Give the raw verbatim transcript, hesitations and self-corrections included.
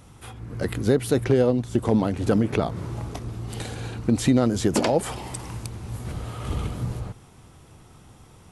selbsterklärend, sie kommen eigentlich damit klar. Benzinhahn ist jetzt auf.